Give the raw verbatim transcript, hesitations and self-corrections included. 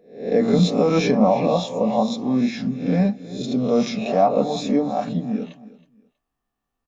Der künstlerische Nachlass von Hans Ulrich Schüble ist im Deutschen Theatermuseum archiviert.